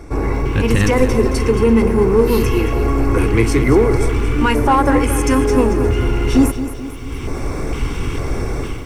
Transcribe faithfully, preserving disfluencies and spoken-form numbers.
It is dedicated to the women who ruled here. That makes it yours. My father is still king. He's...